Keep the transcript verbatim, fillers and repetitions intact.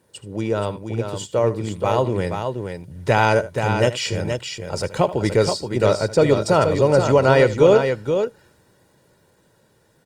So we um we, we need to start really valuing, valuing that, that connection, connection as a couple, because, as a couple, because you know I tell you all the time, as long as you and I are good,